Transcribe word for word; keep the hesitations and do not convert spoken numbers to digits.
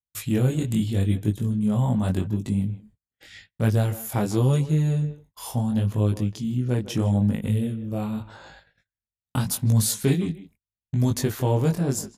مافیای دیگری به دنیا آمده بودیم و در فضای خانوادگی و جامعه و اتمسفری متفاوت از